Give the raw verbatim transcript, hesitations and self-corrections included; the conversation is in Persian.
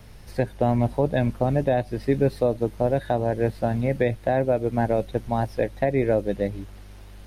استخدام خود امکان دسترسی به سازوکار خبررسانی بهتر و به مراتب موثرتری را بدهید.